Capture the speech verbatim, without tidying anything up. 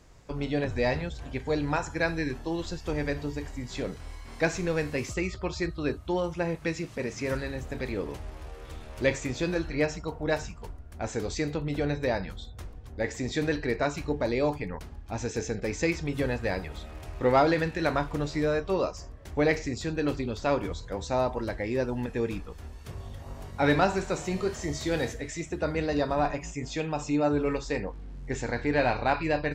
millones de años y que fue el más grande de todos estos eventos de extinción. Casi noventa y seis por ciento de todas las especies perecieron en este periodo. La extinción del Triásico-Jurásico, hace doscientos millones de años. La extinción del Cretácico-Paleógeno, hace sesenta y seis millones de años. Probablemente la más conocida de todas, fue la extinción de los dinosaurios, causada por la caída de un meteorito. Además de estas cinco extinciones, existe también la llamada extinción masiva del Holoceno, que se refiere a la rápida pérdida